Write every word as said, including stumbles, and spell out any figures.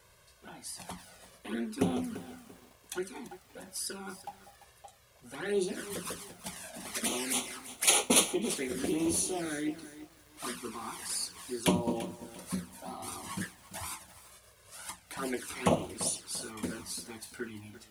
Nice. And, um, okay, that's, uh, that is it. Um, interesting, the inside of the box is all, uh, comic panels, so that's, that's pretty neat.